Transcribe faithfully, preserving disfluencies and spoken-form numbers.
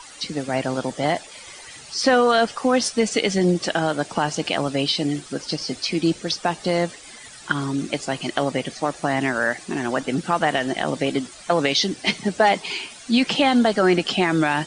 to the right a little bit. So, of course, this isn't uh, the classic elevation with just a two D perspective. Um, it's like an elevated floor plan, or I don't know what they call that, an elevated elevation. But you can, by going to camera,